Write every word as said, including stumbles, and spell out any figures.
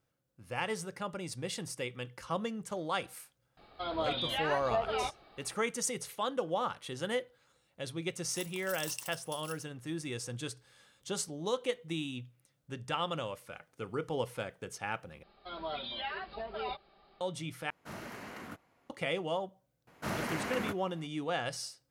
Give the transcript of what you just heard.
That is the company's mission statement coming to life right before yeah. our eyes. It's great to see. It's fun to watch, isn't it? As we get to sit here as Tesla owners and enthusiasts and just just look at the the domino effect, the ripple effect that's happening. L G fa- Okay, well, if there's going to be one in the U S,